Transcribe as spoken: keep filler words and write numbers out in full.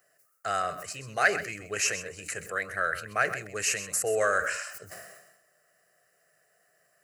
Um, he might be wishing that he could bring her. He might be wishing for